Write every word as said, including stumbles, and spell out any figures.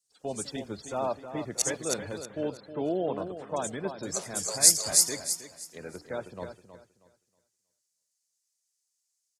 Former Chief of Staff Peter Credlin has poured scorn on the Prime Minister's campaign tactics in a discussion on